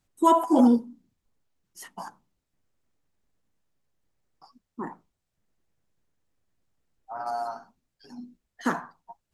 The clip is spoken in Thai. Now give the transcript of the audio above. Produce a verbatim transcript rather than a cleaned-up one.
ควบคุมค่ะค่ะ